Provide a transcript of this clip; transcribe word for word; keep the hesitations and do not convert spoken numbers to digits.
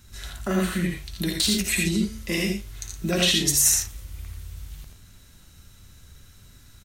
Influx de Kid Cudi et d'Alchemist.